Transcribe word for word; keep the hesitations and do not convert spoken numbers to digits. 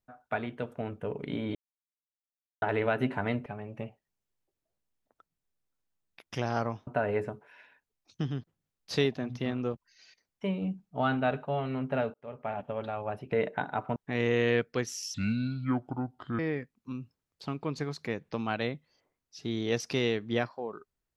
palito, punto. Y dale, básicamente, Claro. trata de eso. Sí, te Ujú. entiendo. Sí, o andar con un traductor para todo lado, así que a, a punto. Eh, pues Sí, yo creo que mm, son consejos que tomaré si es que viajo